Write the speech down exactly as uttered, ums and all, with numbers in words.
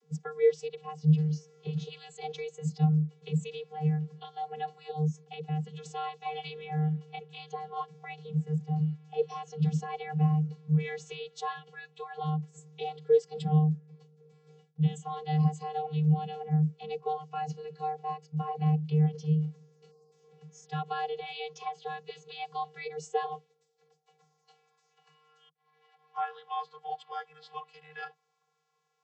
for rear-seated passengers, a keyless entry system, a C D player, aluminum wheels, a passenger side vanity mirror, an anti-lock braking system, a passenger side airbag, rear seat child-proof door locks, and cruise control. This Honda has had only one owner, and it qualifies for the Carfax buyback guarantee. Stop by today and test drive this vehicle for yourself. Hiley Mazda Volkswagen is located at